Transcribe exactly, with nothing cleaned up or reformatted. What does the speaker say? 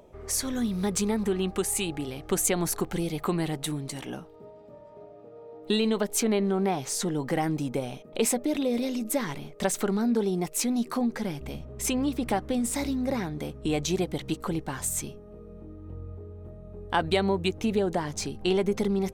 Solo immaginando l'impossibile possiamo scoprire come raggiungerlo. L'innovazione non è solo grandi idee, è saperle realizzare, trasformandole in azioni concrete. Significa pensare in grande e agire per piccoli passi. Abbiamo obiettivi audaci e la determinazione